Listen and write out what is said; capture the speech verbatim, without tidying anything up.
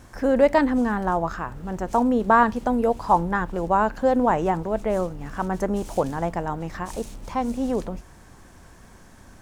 คือด้วยการทำงานเราอะค่ะมันจะต้องมีบ้างที่ต้องยกของหนักหรือว่าเคลื่อนไหวอย่างรวดเร็วอย่างเงี้ยค่ะมันจะมีผลอะไรกับเราไหมคะไอ้แท่งที่อยู่ตรง